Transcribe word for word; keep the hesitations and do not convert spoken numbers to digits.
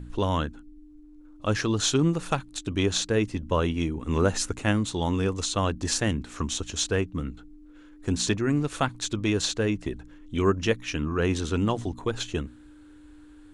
Flibe. I shall assume the facts to be as stated by you unless the counsel on the other side dissent from such a statement. Considering the facts to be as stated, your objection raises a novel question.